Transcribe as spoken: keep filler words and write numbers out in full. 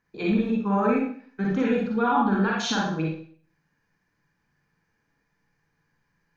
et Minikoy, le territoire de l'Akchaoué.